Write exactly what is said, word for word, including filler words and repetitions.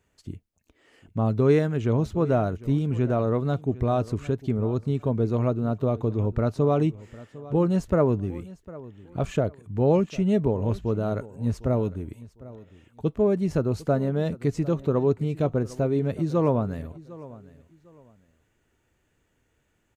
Mal dojem, že hospodár tým, že dal rovnakú plácu všetkým robotníkom bez ohľadu na to, ako dlho pracovali, bol nespravodlivý. Avšak bol či nebol hospodár nespravodlivý? K odpovedi sa dostaneme, keď si tohto robotníka predstavíme izolovaného.